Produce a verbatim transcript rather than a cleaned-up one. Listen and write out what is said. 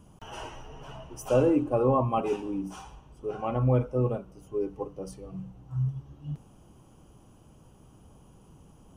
Está dedicado a María Louise, su hermana muerta durante su deportación.